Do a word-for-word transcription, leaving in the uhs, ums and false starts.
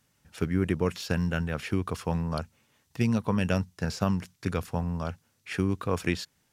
förbjudit bortsändande av sjuka fångar, tvinga kommendanten samtliga fångar, sjuka och friska,